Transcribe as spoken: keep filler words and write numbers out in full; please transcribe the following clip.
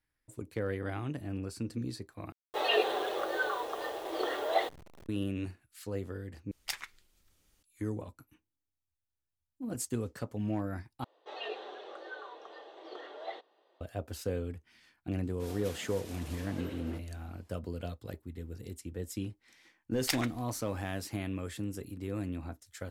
would carry around and listen to music on. Bean flavored. You're welcome. Let's do a couple more episode. I'm going to do a real short one here, and we may uh, double it up like we did with Itsy Bitsy. This one also has hand motions that you do, and you'll have to trust